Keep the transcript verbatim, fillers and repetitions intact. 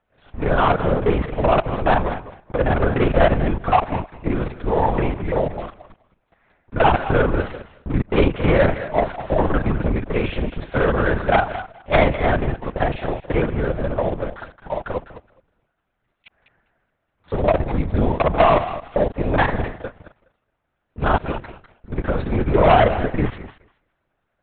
The auto based clock remember, whenever they had a new copy, he was throwing away the old one. That service will take care of forward implementation to servers that and having potential failures and rollbacks of code. So what do we do about faulty mechanism? Nothing, because we realize that this